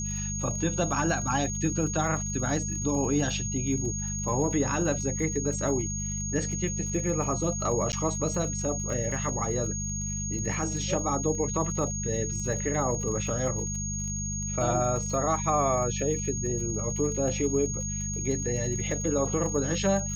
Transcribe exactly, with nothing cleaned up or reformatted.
فبتفضل معلق معاك، بتفضل تعرف تبقى عايز نوعه ايه عشان تجيبه. فهو بيعلق في ذاكرة الناس قوي. ناس كتير بتفتكر لحظات او اشخاص مثلا بسبب آه، ريحة معينة، لان حاسة الشم عندهم مرتبطة ب- بالذاكرة او بمشاعرهم. مم. فالصراحة شايف إن العطور ده شيء مهم جدا، يعني بيحب العطور المنعشة